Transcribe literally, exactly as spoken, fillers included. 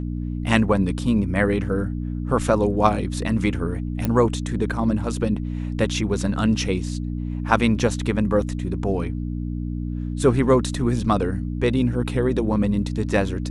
And when the king married her, her fellow wives envied her and wrote to the common husband that she was an unchaste, having just given birth to the boy. So he wrote to his mother, bidding her carry the woman into the desert